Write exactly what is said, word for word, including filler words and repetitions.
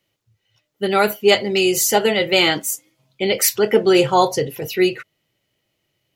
The North Vietnamese southern advance inexplicably halted for three